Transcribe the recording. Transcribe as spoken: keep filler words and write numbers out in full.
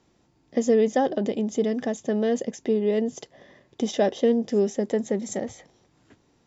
as A result of the incident customers experienced disruption to certain services